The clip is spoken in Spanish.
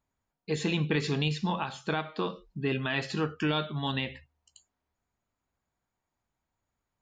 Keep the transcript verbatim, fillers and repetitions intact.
Es el impresionismo abstracto del maestro Claude Monet.